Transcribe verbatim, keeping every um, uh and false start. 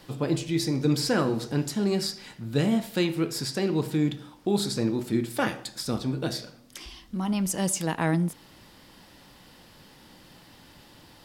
by introducing themselves and telling us their favourite sustainable food or sustainable food fact, starting with Ursula. My name's Ursula Ahrens.